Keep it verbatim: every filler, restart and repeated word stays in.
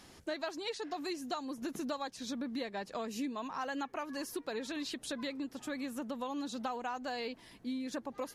Najważniejsze to wyjść z domu, zdecydować się, żeby biegać, o, zimą, ale naprawdę jest super. Jeżeli się przebiegnie, to człowiek jest zadowolony, że dał radę i, i że po prostu